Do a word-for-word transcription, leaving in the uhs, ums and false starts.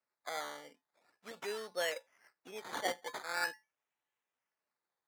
Um, you do, but you need to set the time